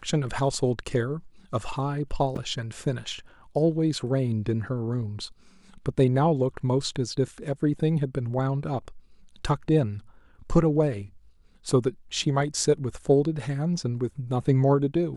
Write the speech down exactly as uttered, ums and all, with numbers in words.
perfection of household care, of high polish and finish, always reigned in her rooms, but they now looked most as if everything had been wound up, tucked in, put away, so that she might sit with folded hands and with nothing more to do.